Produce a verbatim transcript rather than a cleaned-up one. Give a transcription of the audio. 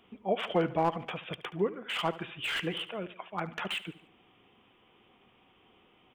aufrollbaren Tastaturen schreibt es sich schlechter als auf einem Touchscreen.